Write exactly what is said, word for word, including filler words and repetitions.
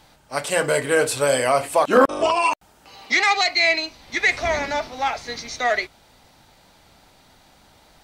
I can't make it in today. I fuck your mom. You know what, Danny? You've been calling an awful lot since you started.